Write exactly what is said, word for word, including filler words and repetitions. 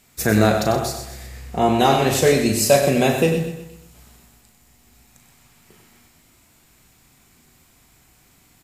ten laptops. Um, now I'm going to show you the second method.